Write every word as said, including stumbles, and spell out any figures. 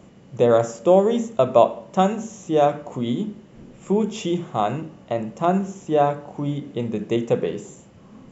there are stories about Tan Siah Kwee Foo Chee Han and Tan Siah Kwee in the database